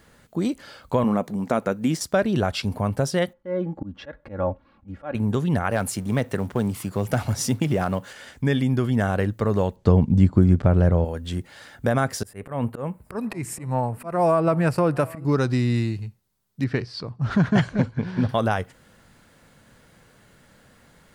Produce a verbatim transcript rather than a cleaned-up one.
Qui con una puntata dispari, la cinquantasette, in cui cercherò di far indovinare, anzi di mettere un po' in difficoltà Massimiliano nell'indovinare il prodotto di cui vi parlerò oggi. Beh, Max, sei pronto? Prontissimo, farò la mia solita figura di, di fesso. No, dai.